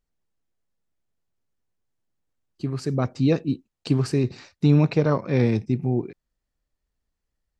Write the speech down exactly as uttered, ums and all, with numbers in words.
Que você batia e que você tem uma que era é, tipo